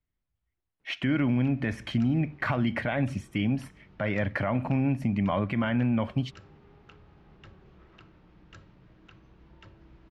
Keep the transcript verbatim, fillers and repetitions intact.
Störungen des Kinin-Kallikrein-Systems bei Erkrankungen sind im Allgemeinen noch nicht